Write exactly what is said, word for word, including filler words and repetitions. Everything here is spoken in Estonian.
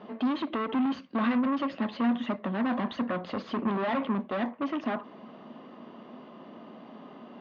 Negatiivse töötüli lahendamiseks näeb seadus ette väga täpse protsessi, mille järgimata jätmisel saab